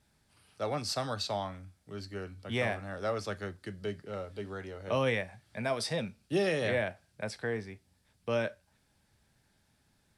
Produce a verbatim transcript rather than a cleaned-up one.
That one summer song was good. Like yeah. Calvin Harris. That was like a good big uh, big radio hit. Oh, yeah. And that was him. Yeah, yeah, yeah. Yeah, that's crazy. But